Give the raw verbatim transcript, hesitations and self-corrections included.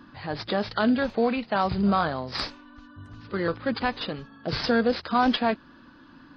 has just under forty thousand miles. For your protection, a service contract